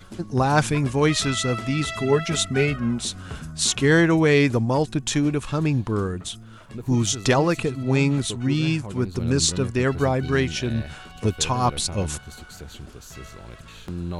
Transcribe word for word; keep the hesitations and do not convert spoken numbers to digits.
Laughing voices of these gorgeous maidens scared away the multitude of hummingbirds, whose delicate wings wreathed with the mist of their vibration the tops of